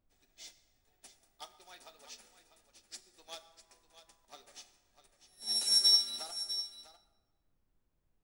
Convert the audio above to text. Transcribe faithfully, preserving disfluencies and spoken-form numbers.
আমি তোমায় ভালোবাসি, শুধু তোমার তোমার ভালোবাসি।